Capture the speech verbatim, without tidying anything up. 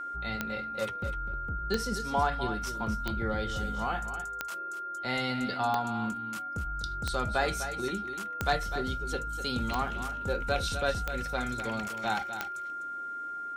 and they're, they're, they're, this is my Helix configuration, right? And um, so basically, basically you can set the theme, right? That, that's just basically the same as going back.